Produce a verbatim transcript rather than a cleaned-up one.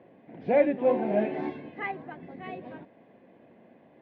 Zijde twaalf rechts.